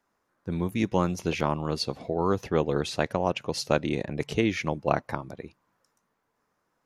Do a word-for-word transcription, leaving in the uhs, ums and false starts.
The movie blends the genres of horror, thriller, psychological study, and occasional black comedy.